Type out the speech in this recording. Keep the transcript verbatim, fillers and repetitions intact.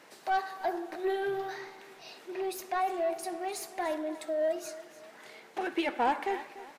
But a blue, blue Spider, it's a real Spider toys. What would Peter Parker?